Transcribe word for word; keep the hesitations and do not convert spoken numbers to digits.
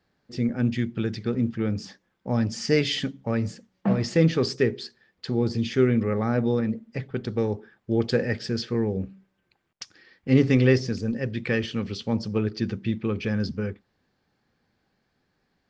undue political influence are essential, are, are essential steps towards ensuring reliable and equitable water access for all. Anything less is an abdication of responsibility to the people of Johannesburg.